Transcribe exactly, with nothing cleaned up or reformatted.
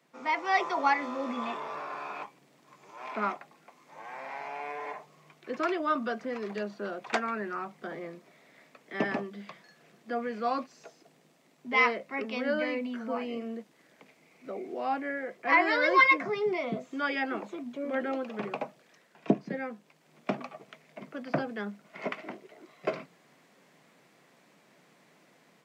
I feel like the water's holding it. Stop. It's only one button, just a turn on and off button. And the results, that freaking really dirty cleaned water. the water. I, I really, really want to clean this. No, yeah, no. We're done with the video. Sit down. Put the stuff down.